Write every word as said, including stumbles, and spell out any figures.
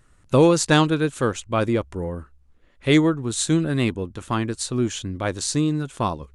Though astounded at first by the uproar, Hayward was soon enabled to find its solution by the scene that followed.